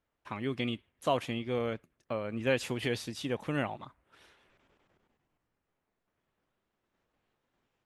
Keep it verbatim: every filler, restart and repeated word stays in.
场又给你造成一个呃你在求学时期的困扰嘛。